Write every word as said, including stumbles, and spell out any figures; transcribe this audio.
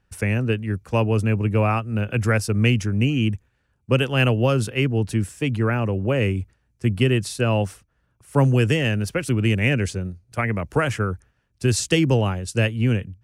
fan that your club wasn't able to go out and address a major need, but Atlanta was able to figure out a way to get itself from within, especially with Ian Anderson, talking about pressure, to stabilize that unit.